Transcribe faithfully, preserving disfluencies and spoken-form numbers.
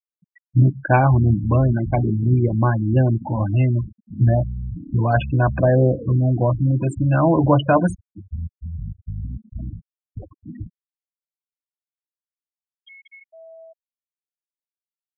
no carro, no banho, na academia, malhando, correndo, né? Eu acho que na praia eu não gosto muito assim, não. Eu gostava assim.